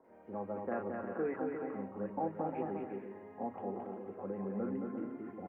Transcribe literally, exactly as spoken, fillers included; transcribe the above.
Dans un cadre plus cohérent, on pourrait enfin gérer, entre autres, les problèmes de mobilité,